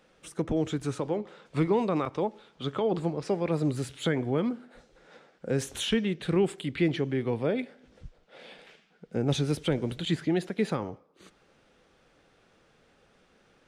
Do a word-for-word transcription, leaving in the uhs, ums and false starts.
wszystko połączyć ze sobą. Wygląda na to, że koło dwumasowo razem ze sprzęgłem z trzy litrówki pięciobiegowej, znaczy ze sprzęgłem, z dociskiem jest takie samo.